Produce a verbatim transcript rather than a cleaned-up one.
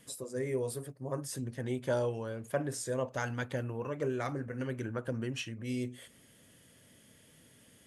اسطى زي وظيفة مهندس الميكانيكا وفن الصيانة بتاع المكن، والراجل اللي عامل برنامج المكن بيمشي بيه.